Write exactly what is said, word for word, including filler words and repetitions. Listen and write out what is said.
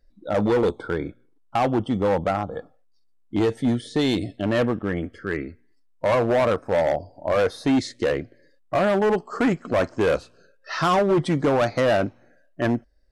a willow tree, how would you go about it? If you see an evergreen tree, or a waterfall, or a seascape, or a little creek like this, how would you go ahead and